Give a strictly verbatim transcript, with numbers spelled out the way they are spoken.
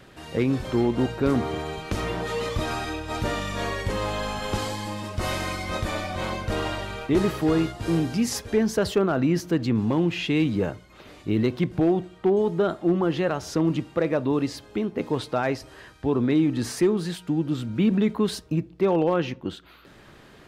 em todo o campo. Ele foi um dispensacionalista de mão cheia. Ele equipou toda uma geração de pregadores pentecostais por meio de seus estudos bíblicos e teológicos,